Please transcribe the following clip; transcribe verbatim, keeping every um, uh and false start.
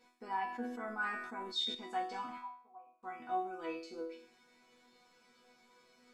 but I prefer my approach because I don't have to wait for an overlay to appear.